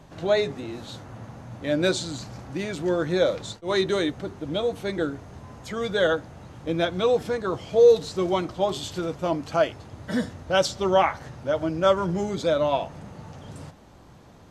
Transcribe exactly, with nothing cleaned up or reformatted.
played these, and this is these were his. The way you do it, you put the middle finger through there, and that middle finger holds the one closest to the thumb tight. That's the rock. That one never moves at all.